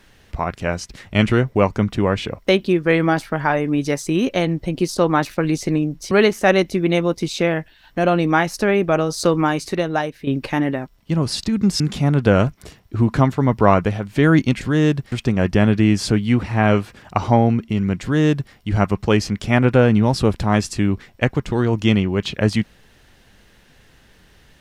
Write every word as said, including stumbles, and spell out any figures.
podcast. Andrea, welcome to our show. Thank you very much for having me, Jesse. And thank you so much for listening. Really excited to be able to share not only my story, but also my student life in Canada. You know, students in Canada who come from abroad, they have very interesting identities. So you have a home in Madrid, you have a place in Canada, and you also have ties to Equatorial Guinea, which, as you